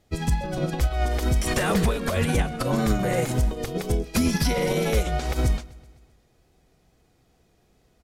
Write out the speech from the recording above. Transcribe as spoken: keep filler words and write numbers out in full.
Stabwe kweli ya kombe D J